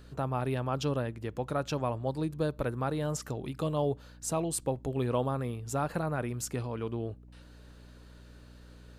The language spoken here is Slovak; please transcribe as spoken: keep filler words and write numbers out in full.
Tá Maria Maggiore, kde pokračoval v modlitbe pred mariánskou ikonou Salus Populi Romani, záchrana rímskeho ľudu.